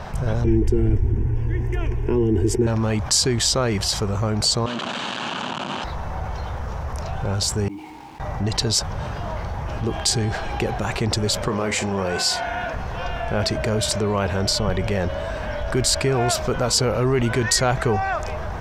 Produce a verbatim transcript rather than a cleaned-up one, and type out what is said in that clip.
And uh, Alan has now made two saves for the home side as the Knitters look to get back into this promotion race. Out it goes to the right hand side again. Good skills, but that's a, a really good tackle.